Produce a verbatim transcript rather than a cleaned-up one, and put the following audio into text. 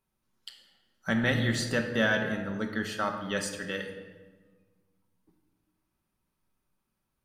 I met your stepdad in the liquor shop yesterday.